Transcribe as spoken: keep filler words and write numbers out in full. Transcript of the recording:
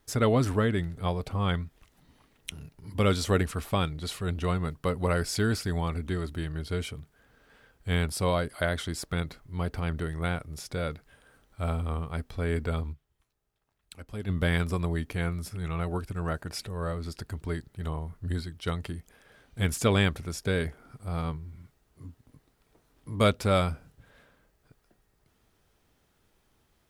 said I was writing all the time, but I was just writing for fun, just for enjoyment. But what I seriously wanted to do was be a musician. And so I, I actually spent my time doing that instead. Uh, I played um, I played in bands on the weekends, you know, and I worked in a record store. I was just a complete, you know, music junkie, and still am to this day. Um, but uh,